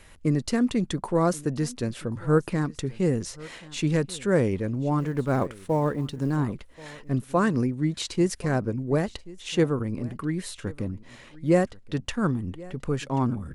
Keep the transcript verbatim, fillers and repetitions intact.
In attempting to cross the distance from her camp to his, she had strayed and wandered about far into the night, and finally reached his cabin wet, shivering, and grief-stricken, yet determined to push onward.